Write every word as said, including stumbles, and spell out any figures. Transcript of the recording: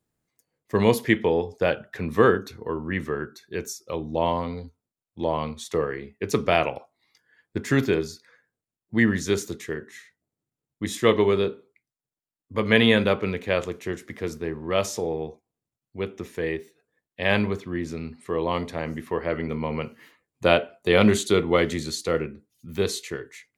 For most people that convert or revert, it's a long, long story. It's a battle. The truth is, we resist the church. We struggle with it, but many end up in the Catholic Church because they wrestle with the faith and with reason for a long time before having the moment that they understood why Jesus started this church.